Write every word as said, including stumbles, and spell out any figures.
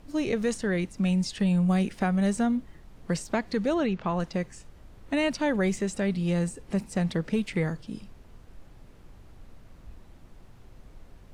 completely eviscerates mainstream white feminism, respectability politics, and anti-racist ideas that center patriarchy.